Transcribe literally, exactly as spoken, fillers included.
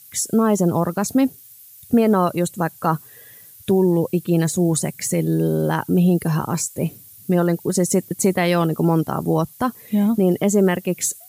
naisen orgasmi. Mie en ole just vaikka tullut ikinä suuseksillä mihinköhän asti. Mie olin, siis sit, sitä ei ole niin montaa vuotta. Joo. Niin esimerkiksi